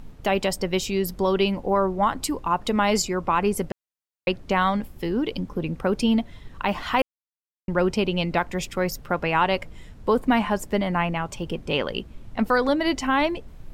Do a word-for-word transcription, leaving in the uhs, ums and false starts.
digestive issues, bloating, or want to optimize your body's ability to break down food, including protein, I highly recommend rotating in Doctor's Choice Probiotic. Both my husband and I now take it daily. And for a limited time,